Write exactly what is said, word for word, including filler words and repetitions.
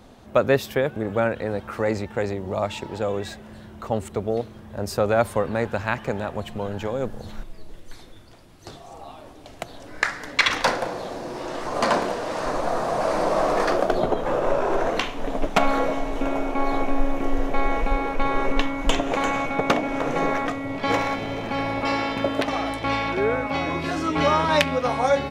But this trip, we weren't in a crazy, crazy rush. It was always comfortable, and so therefore it made the hacking that much more enjoyable.